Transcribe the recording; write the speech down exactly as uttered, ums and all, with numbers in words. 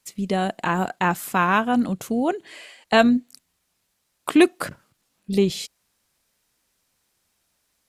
wieder er- erfahren und tun. Ähm, glücklich.